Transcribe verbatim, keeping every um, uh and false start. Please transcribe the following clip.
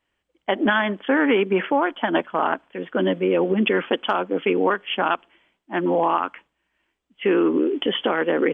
At nine thirty, before ten o'clock, there's going to be a winter photography workshop and walk to to start everything.